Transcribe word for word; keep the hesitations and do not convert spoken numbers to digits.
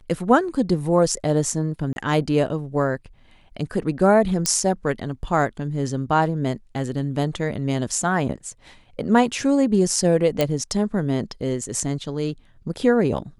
If one could divorce Edison from the idea of work and could regard him separate and apart from his embodiment as an inventor and man of science, it might truly be asserted that his temperament is essentially mercurial.